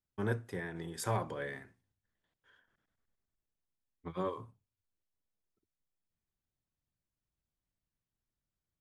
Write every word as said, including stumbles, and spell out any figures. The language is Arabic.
بنات يعني صعبة يعني. اه.